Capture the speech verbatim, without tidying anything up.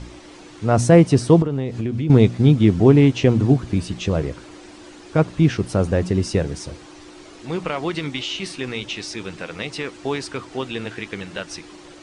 На сайте собраны любимые книги более чем двух тысяч человек. Как пишут создатели сервиса: мы проводим бесчисленные часы в интернете в поисках подлинных рекомендаций.